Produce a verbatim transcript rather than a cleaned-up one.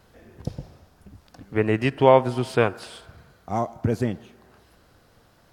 Benedito Alves dos Santos. Ah, presente.